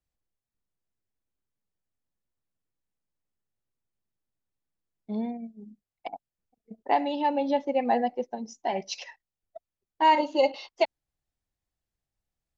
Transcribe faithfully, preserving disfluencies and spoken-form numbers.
Hum, Pra mim, realmente já seria mais na questão de estética. Ai, você